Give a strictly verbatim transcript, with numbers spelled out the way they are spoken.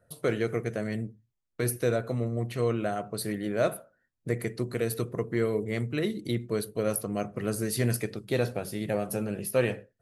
pero yo creo que también pues te da como mucho la posibilidad de que tú crees tu propio gameplay y pues puedas tomar pues las decisiones que tú quieras para seguir avanzando en la historia.